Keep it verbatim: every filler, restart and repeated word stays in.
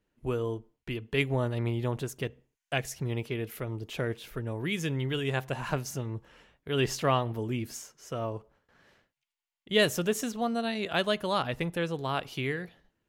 will be a big one. I mean, you don't just get excommunicated from the church for no reason. You really have to have some really strong beliefs. So yeah, so this is one that I, I like a lot. I think there's a lot here.